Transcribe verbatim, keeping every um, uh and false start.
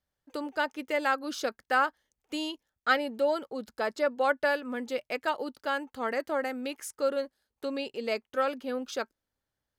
तुमकां कितें लागूं शकता तीं आनी दोन उदकाचे बॉटल म्हणजे एका उदकान थोडे थोडे मिक्स करून तुमी इलॅक्ट्रॉल घेवंक शक